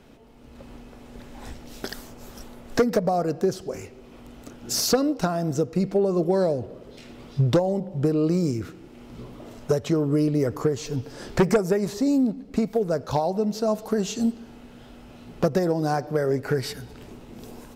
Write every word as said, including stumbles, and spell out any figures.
Think about it this way. Sometimes the people of the world don't believe that you're really a Christian because they've seen people that call themselves Christian, but they don't act very Christian.